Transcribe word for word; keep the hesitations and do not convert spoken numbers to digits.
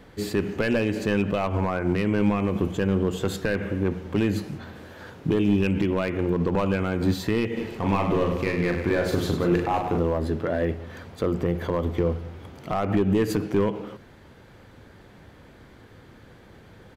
इससे पहले इस चैनल पर आप हमारे नए मेहमान हो तो चैनल को सब्सक्राइब करके प्लीज़ बेल की घंटी को आइकन को दबा लेना, जिससे हमारे द्वारा किया गया प्रयास सबसे पहले आपके दरवाजे पर आए। चलते हैं खबर की ओर। आप ये देख सकते हो